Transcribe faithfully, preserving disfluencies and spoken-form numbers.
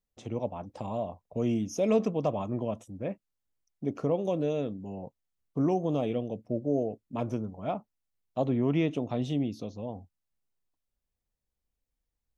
재료가 많다. 거의 샐러드보다 많은 것 같은데? 근데 그런 거는 뭐 블로그나 이런 거 보고 만드는 거야? 나도 요리에 좀 관심이 있어서.